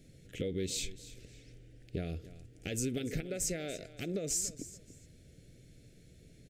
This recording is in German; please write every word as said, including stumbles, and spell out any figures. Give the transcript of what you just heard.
glaube ich. Ja, also man kann das ja anders